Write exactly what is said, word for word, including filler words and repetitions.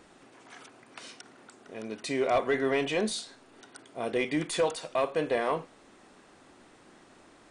And the two outrigger engines, uh, they do tilt up and down.